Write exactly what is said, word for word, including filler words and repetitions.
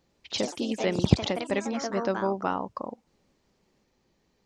v českých zemích před první světovou válkou.